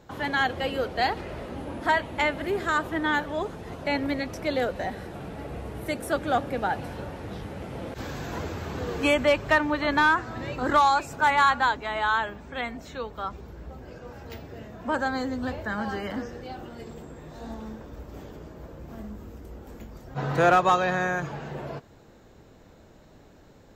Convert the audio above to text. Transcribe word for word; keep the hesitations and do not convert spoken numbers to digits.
Half an hour का ही होता है, हर एवरी हाफ एन आवर वो टेन मिनट्स के लिए होता है, सिक्स ओ क्लॉक के बाद। ये देखकर मुझे ना रॉस का याद आ गया यार, फ्रेंड्स शो का, बहुत अमेजिंग लगता है मुझे ये। तो अब आ गए हैं